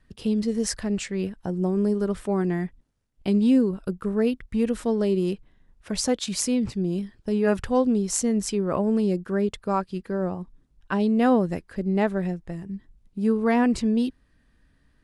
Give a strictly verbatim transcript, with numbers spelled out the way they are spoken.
I came to this country, a lonely little foreigner, and you, a great, beautiful lady, for such you seem to me, though you have told me since you were only a great gawky girl. I know that could never have been. You ran to meet